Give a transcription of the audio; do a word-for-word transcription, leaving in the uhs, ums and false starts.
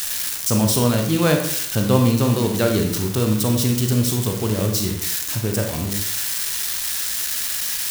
怎么说呢？因为很多民众都比较眼拙，对我们中心地政事务所不了解，他可以在网络